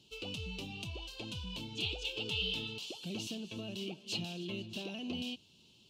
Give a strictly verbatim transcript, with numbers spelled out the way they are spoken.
कैसन परीक्षा लेतानी